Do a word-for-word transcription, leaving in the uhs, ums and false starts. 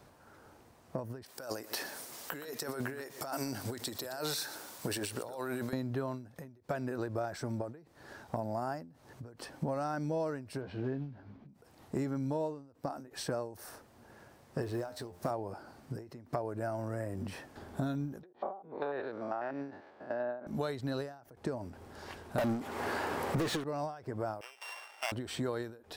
of this pellet. Great to have a great pattern, which it has, which has already been done independently by somebody online. But what I'm more interested in, even more than the pattern itself, is the actual power, the heating power downrange. And mine uh, weighs nearly half a tonne. And this is what I like about it. I'll just show you that